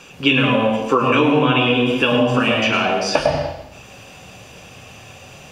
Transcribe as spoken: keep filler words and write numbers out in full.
you know, for no money film franchise.